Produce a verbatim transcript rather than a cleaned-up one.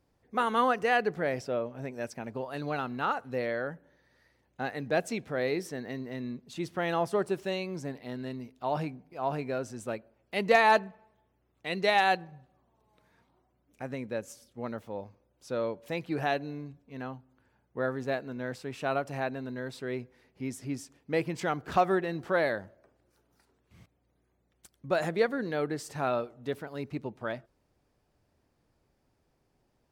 Mom, I want Dad to pray. So I think that's kind of cool. And when I'm not there, uh, and Betsy prays, and, and, and she's praying all sorts of things, and, and then all he all he goes is like, and Dad, and Dad. I think that's wonderful. So thank you, Haddon, you know, wherever he's at in the nursery. Shout out to Haddon in the nursery. He's he's making sure I'm covered in prayer. But have you ever noticed how differently people pray?